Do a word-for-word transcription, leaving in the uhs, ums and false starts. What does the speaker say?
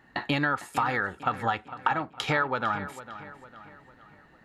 inner fire of like, I don't care whether I'm